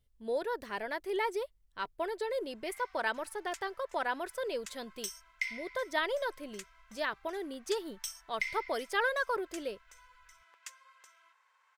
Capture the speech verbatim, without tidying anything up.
ମୋର ଧାରଣା ଥିଲା ଯେ ଆପଣ ଜଣେ ନିବେଶ ପରାମର୍ଶଦାତାଙ୍କ ପରାମର୍ଶ ନେଉଛନ୍ତି, ମୁଁ ତ ଜାଣି ନଥିଲି ଯେ ଆପଣ ନିଜେ ହିଁ ଅର୍ଥ ପରିଚାଳନା କରୁଥିଲେ!